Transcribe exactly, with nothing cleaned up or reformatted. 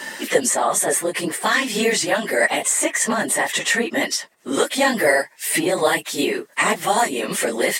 themselves as looking five years younger at six months after treatment. Look younger, feel like you. Add volume for Lift